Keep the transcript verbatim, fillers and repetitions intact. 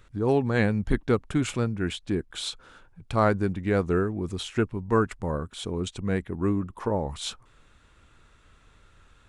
The old man picked up two slender sticks and tied them together with a strip of birch bark so as to make a rude cross.